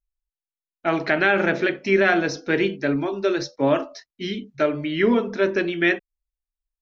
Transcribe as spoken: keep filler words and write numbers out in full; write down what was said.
El canal reflectirà l'esperit del món de l'esport i del millor entreteniment.